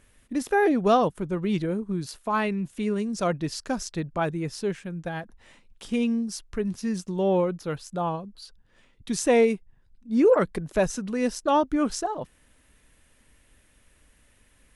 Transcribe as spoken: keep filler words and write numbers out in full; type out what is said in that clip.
It is very well for the reader whose fine feelings are disgusted by the assertion that kings, princes, lords are snobs, to say, "You are confessedly a snob yourself."